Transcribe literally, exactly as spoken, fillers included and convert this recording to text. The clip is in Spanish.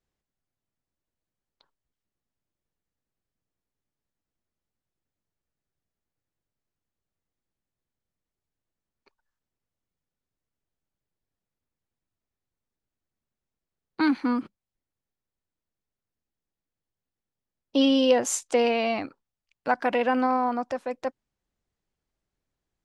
Ujú. Y este, la carrera no, no te afecta.